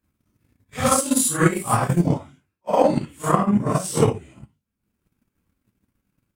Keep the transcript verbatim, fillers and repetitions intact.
Custom Spray five in one, only from Rust-Oleum.